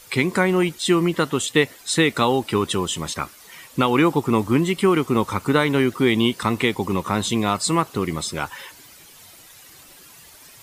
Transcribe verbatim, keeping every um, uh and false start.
見解の一致を見たとして成果を強調しました。なお両国の軍事協力の拡大の行方に関係国の関心が集まっておりますが、